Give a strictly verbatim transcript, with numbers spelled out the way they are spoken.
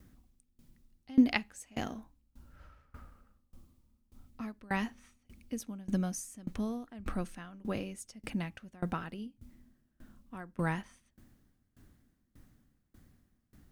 and exhale. Our breath is one of the most simple and profound ways to connect with our body. Our breath